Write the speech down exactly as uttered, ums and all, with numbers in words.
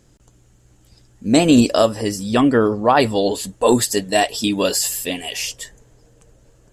Many of his younger rivals boasted that he was finished.